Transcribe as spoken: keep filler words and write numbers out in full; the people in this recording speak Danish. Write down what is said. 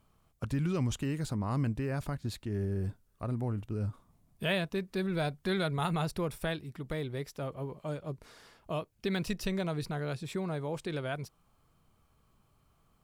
Og det lyder måske ikke så meget, men det er faktisk øh, ret alvorligt, ved jeg. Ja, ja, det, det, vil være, det vil være et meget, meget stort fald i global vækst, og, og, og, og det man tit tænker, når vi snakker recessioner i vores del af verden,